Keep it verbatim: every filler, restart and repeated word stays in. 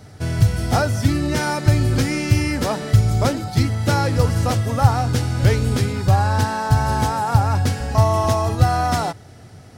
Asinha bem viva, bandita e eu sapulá, bem viva.